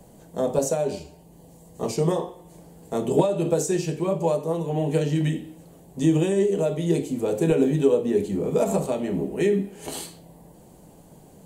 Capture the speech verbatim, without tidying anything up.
un passage, un chemin, un droit de passer chez toi pour atteindre mon Kajibi. Divrei Rabbi Akiva, tel est l'avis de Rabbi Akiva. Va chachamim omrim,